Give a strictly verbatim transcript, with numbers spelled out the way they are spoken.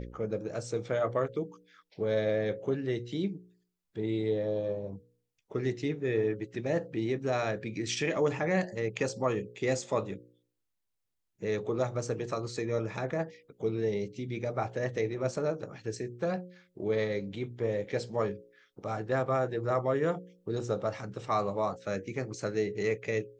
كنا بنقسم فرقة بارتوك، وكل تيم بي كل تيم بالتيمات بيبدأ بيشتري أول حاجة أكياس مية، أكياس فاضية. إيه، كل واحد مثلا بيدفع نص جنيه ولا حاجة. كل تيم يجمع تلاتة جنيه مثلا، واحدة ستة، ونجيب آه، كاس مية. وبعدها بقى نملاها مية ونفضل بقى نحدفها على بعض. فدي كانت مسلية، هي كانت